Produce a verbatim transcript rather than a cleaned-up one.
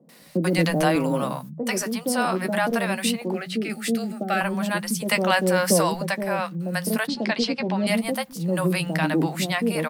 Hodně detailů, no. Tak zatímco vibrátory Venušiny kuličky už tu pár možná desítek let jsou, tak menstruační kalíšek je poměrně teď novinka, nebo už nějaký rok